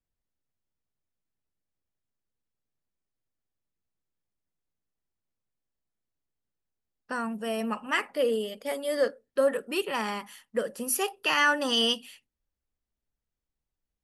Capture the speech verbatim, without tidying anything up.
Còn về mọc mắt thì theo như được, tôi được biết là độ chính xác cao nè,